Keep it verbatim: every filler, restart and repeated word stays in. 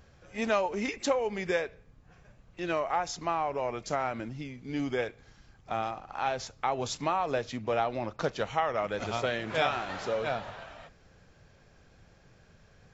You know, he told me that, you know, I smiled all the time, and he knew that uh, I, I will smile at you, but I want to cut your heart out at the uh-huh. same time. Yeah. So. Yeah.